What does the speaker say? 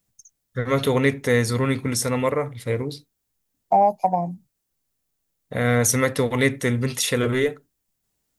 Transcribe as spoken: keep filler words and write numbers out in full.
سمعت أغنية زوروني كل سنة مرة لفيروز. اه طبعا. آه، سمعت أغنية البنت الشلبية.